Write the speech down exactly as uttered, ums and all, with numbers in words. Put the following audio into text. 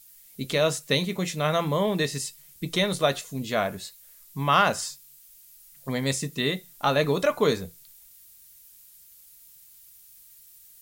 e que elas têm que continuar na mão desses pequenos latifundiários. Mas o M S T alega outra coisa.